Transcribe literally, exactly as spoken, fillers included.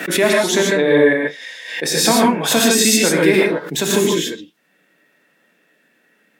halvfjerds procent af sæsonen, og så til sidst, når det gælder, så fryser de.